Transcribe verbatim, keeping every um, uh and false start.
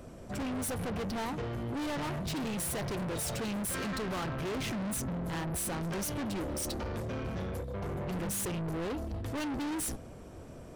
Strings of a guitar, we are actually setting the strings into vibrations and sound is produced. In the same way, when these